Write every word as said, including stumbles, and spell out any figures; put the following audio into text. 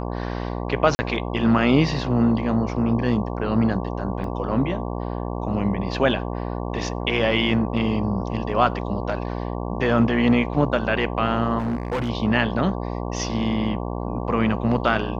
¿Qué pasa? Que el maíz es un, digamos, un ingrediente predominante tanto en Colombia como en Venezuela. Entonces, he ahí en, en el debate como tal, de dónde viene como tal la arepa original, ¿no? Si provino como tal